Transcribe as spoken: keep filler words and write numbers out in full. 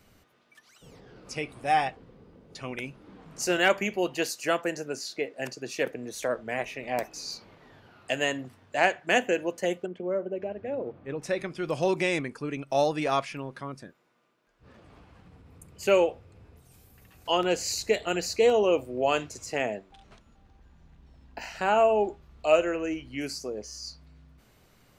Take that, Tony. So now people just jump into the sk into the ship and just start mashing X. And then that method will take them to wherever they gotta go. It'll take them through the whole game, including all the optional content. So, on a, on a scale of one to ten, how utterly useless